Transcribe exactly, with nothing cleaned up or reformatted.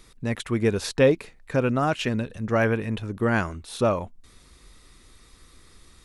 Next we get a stake, cut a notch in it, and drive it into the ground, so.